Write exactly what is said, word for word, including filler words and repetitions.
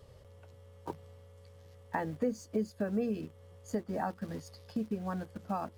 "And this is for me," said the alchemist, keeping one of the parts.